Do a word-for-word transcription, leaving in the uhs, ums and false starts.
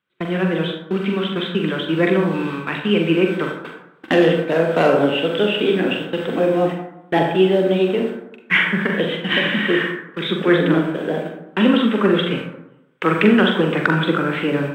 española de los últimos dos siglos y verlo así en directo. A ver, claro, para nosotros sí, nosotros como hemos nacido en ello. Por supuesto. Hablemos un poco de usted. ¿Por qué no nos cuenta cómo se conocieron?